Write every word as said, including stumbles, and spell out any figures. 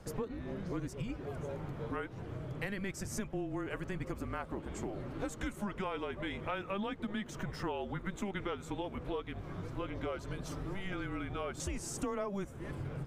But with this E, right? And it makes it simple where everything becomes a macro control. That's good for a guy like me. I, I like the mix control. We've been talking about this a lot with plugin plugin guys. I mean, it's really, really nice. So you start out with